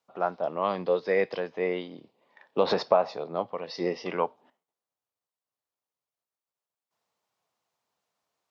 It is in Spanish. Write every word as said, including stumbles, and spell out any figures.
planta, ¿no? En dos D, tres D y los espacios, ¿no? Por así decirlo.